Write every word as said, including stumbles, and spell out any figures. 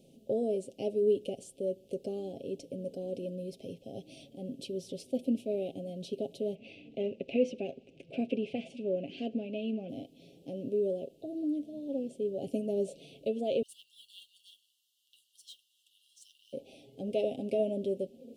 always, every week, gets the, the guide in the Guardian newspaper, and she was just flipping through it, and then she got to a, a, a post about the Croppedy Festival, and it had my name on it, and we were like, oh my god, obviously, but I think there was, it was like, it was like, I'm going, I'm going under the